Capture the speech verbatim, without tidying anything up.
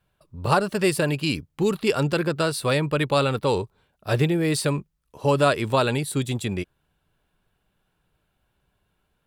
భారతదేశానికి పూర్తి అంతర్గత స్వయంపరిపాలనతో అధినివేశం హోదా ఇవ్వాలని సూచించింది.